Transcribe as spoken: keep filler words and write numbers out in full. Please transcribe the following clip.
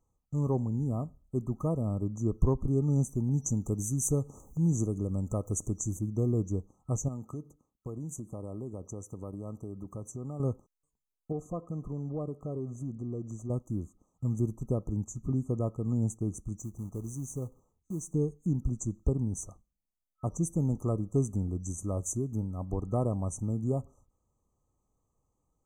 În România, educarea în regie proprie nu este nici interzisă, nici reglementată specific de lege, așa încât părinții care aleg această variantă educațională o fac într-un oarecare vid legislativ, în virtutea principiului că dacă nu este explicit interzisă, este implicit permisă. Aceste neclarități din legislație, din abordarea mass media,